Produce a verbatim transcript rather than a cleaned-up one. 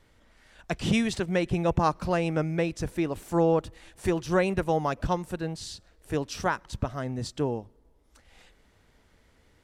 Accused of making up our claim and made to feel a fraud, feel drained of all my confidence, feel trapped behind this door.